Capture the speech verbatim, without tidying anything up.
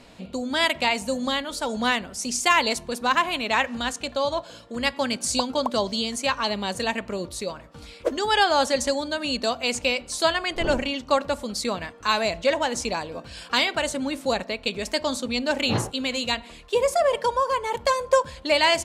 Tu marca es de humanos a humanos. Si sales, pues vas a generar más que todo una conexión con tu audiencia, además de las reproducciones. Número dos, el segundo mito es que solamente los reels cortos funcionan. A ver, yo les voy a decir algo. A mí me parece muy fuerte que yo esté consumiendo reels y me digan, ¿quieres saber cómo ganar tanto? Lee la